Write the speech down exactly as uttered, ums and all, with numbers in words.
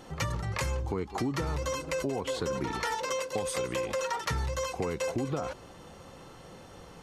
Koje kuda u Srbiji. O Srbiji. Koje kuda